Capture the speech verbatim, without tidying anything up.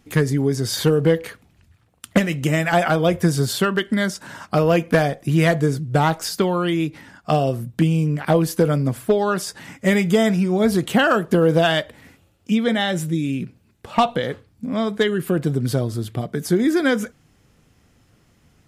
because he was acerbic. And again, I, I liked his acerbicness. I like that he had this backstory of being ousted on the Force. And again, he was a character that, even as the puppet, well, they refer to themselves as puppets. So even as